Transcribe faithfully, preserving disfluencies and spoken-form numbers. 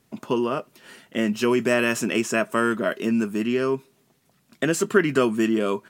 pull up. And Joey Badass and ASAP Ferg are in the video. And it's a pretty dope video.